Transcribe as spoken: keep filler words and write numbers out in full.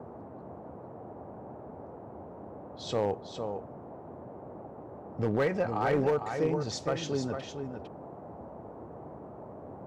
So, so the way that the way I work that things, I work especially, things, especially in the, in the